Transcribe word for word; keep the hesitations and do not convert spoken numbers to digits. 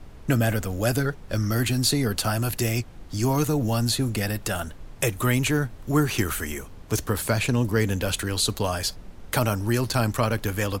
No matter the weather, emergency, or time of day, you're the ones who get it done. At Grainger, we're here for you with professional-grade industrial supplies. Count on real-time product availability